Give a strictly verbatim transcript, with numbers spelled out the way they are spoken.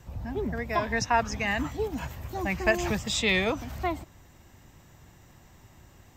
Oh, here we go. Here's Hobbs again. Playing fetch with the shoe.